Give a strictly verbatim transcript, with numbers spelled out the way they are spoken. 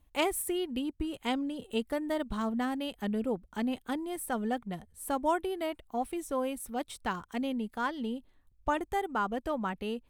એસસીડીપીએમની એકંદર ભાવનાને અનુરૂપ અને અન્ય સંલગ્ન સબઓર્ડિનેટ ઓફિસોએ સ્વચ્છતા અને નિકાલની પડતર બાબતો માટે